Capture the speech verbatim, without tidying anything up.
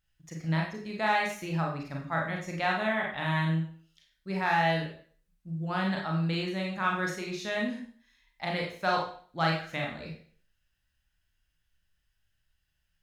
to connect with you guys, see how we can partner together. And we had one amazing conversation, and it felt like family.